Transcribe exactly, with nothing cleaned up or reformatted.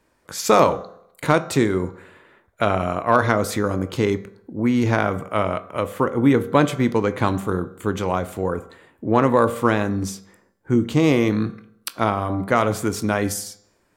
So, cut to uh, our house here on the Cape. We have uh, a fr- we have a bunch of people that come for, for July fourth. One of our friends who came um, got us this nice